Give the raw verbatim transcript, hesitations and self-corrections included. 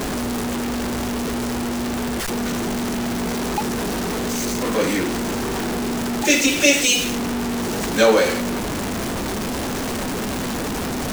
What about you? fifty fifty? No way.